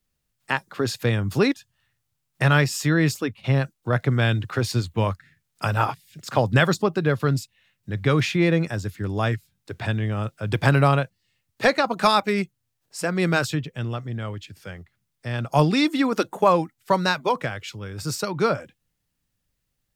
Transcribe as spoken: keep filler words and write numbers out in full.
at Chris Van Vliet. And I seriously can't recommend Chris's book enough. It's called Never Split the Difference, Negotiating as if your life depending on uh, depended on it. Pick up a copy, send me a message, and let me know what you think. And I'll leave you with a quote from that book, actually. This is so good.